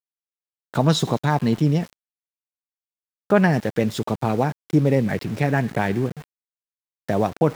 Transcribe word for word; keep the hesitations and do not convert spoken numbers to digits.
คำว่าสุขภาพในที่นี้ก็น่าจะเป็นสุขภาวะที่ไม่ได้หมายถึงแค่ด้านกายด้วยแต่ว่าโพช